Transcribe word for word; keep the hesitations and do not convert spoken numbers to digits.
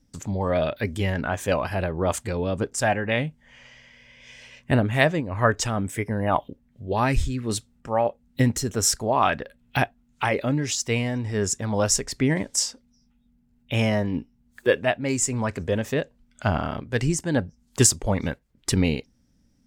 More, uh, again, I felt I had a rough go of it Saturday. And I'm having a hard time figuring out why he was brought into the squad. I, I understand his M L S experience, and that that may seem like a benefit, uh, but he's been a disappointment to me.